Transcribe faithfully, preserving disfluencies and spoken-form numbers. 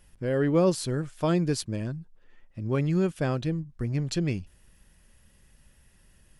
Very well, sir. Find this man, and when you have found him, bring him to me.